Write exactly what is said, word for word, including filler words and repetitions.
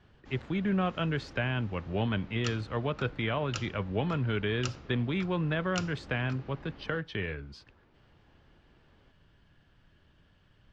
If we do not understand what woman is or what the theology of womanhood is, then we will never understand what the church is.